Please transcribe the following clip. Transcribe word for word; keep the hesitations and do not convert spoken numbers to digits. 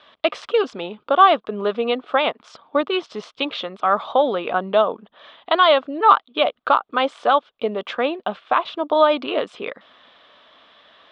Excuse me, but I have been living in France, where these distinctions are wholly unknown, and I have not yet got myself in the train of fashionable ideas here.